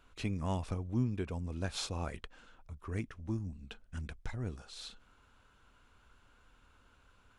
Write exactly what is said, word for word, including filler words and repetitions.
King Arthur wounded on the left side, a great wound and perilous.